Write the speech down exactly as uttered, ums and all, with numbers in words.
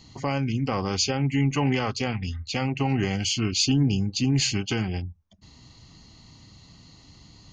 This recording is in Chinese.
郭藩领导的湘军重要将领江忠源是兴宁金石镇人。